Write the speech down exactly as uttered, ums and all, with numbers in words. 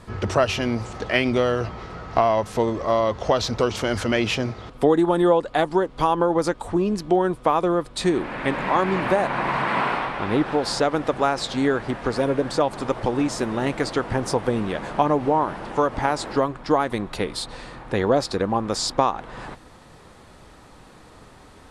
Depression, anger, uh, for uh, quest and thirst for information. forty-one-year-old Everett Palmer was a Queens-born father of two, an Army vet. On April seventh of last year, he presented himself to the police in Lancaster, Pennsylvania, on a warrant for a past drunk driving case. They arrested him on the spot.